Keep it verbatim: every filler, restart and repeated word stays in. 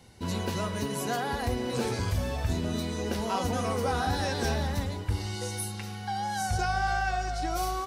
You come inside me. Do you wanna I wanna ride?